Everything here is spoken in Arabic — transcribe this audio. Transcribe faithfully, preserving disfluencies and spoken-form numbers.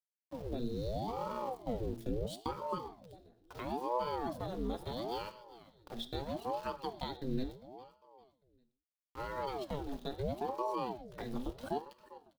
في المستقبل عايزين مثلا مثلا اشتغل في الحتة بتاعت النت. عايز احط خط